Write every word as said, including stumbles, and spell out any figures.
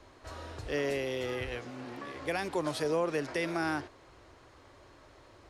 eh, gran conocedor del tema.